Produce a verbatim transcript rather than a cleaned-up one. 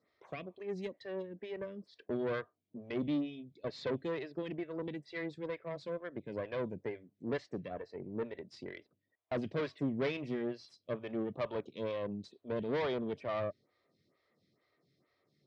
probably is yet to be announced, or maybe Ahsoka is going to be the limited series where they cross over, because I know that they've listed that as a limited series, as opposed to Rangers of the New Republic and Mandalorian, which are